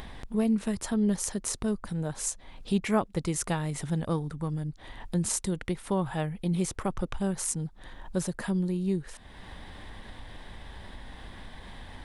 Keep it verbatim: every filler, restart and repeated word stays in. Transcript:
When Vertumnus had spoken thus, he dropped the disguise of an old woman, and stood before her in his proper person, as a comely youth.